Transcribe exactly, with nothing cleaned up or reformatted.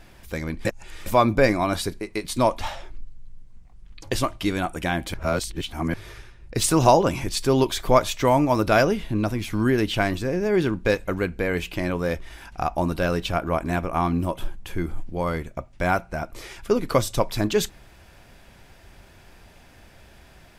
thing. I mean, if I'm being honest, it, it's not it's not giving up the game to her. I mean, it's still holding. It still looks quite strong on the daily, and nothing's really changed there. There is a, be- a red bearish candle there uh, on the daily chart right now, but I'm not too worried about that. If we look across the top ten, just